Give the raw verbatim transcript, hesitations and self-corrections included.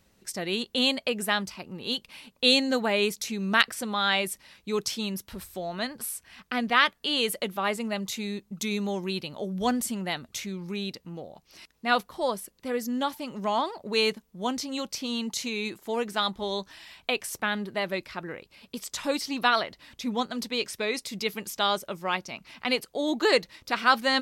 study in exam technique, in the ways to maximize your team's performance. And that is advising them to do more reading or wanting them to read more. Now, of course, there is nothing wrong with wanting your team to, for example, expand their vocabulary. It's totally valid to want them to be exposed to different styles of writing. And it's all good to have them